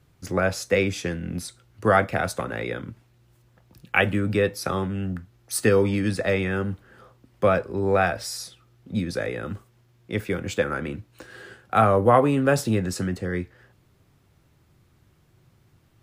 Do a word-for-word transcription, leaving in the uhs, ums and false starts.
less stations broadcast on A M. I do get some still use A M, but less use A M, if you understand what I mean. Uh, while we investigate the cemetery,